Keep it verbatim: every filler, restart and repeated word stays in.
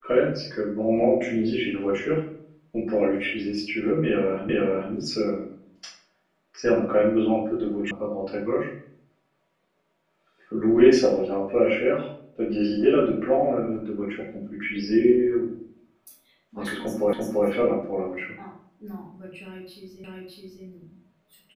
Le problème, c'est que bon, moi en Tunisie, j'ai une voiture. On pourra l'utiliser si tu veux, mais, euh, mais euh, à Nice, euh, tu sais, on a quand même besoin un peu de voiture à droite à gauche. Louer, ça revient un peu à cher. T'as des idées là de plans euh, de voitures qu'on peut utiliser ou... Qu'est-ce qu'on pourrait, qu'on pourrait faire là pour la voiture? Non, non, voiture à utiliser, à utiliser, non.